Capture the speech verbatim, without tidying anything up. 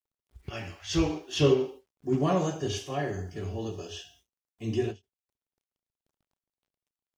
I know. So, so we want to let this fire get a hold of us and get us.